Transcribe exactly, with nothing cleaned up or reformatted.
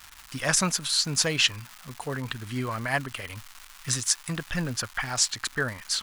The essence of sensation, according to the view I'm advocating, is its independence of past experience.